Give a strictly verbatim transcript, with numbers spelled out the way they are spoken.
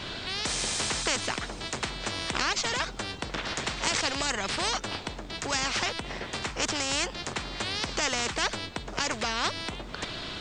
تسعة عشرة. آخر مرة فوق. واحد اتنين تلاتة أربعة